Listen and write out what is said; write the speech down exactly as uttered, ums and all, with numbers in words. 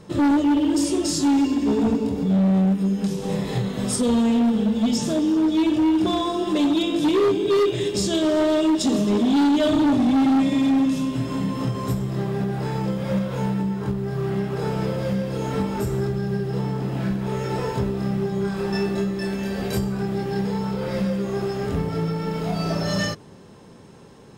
抱心酸無言，在你身遠望明月遠，想着你幽怨。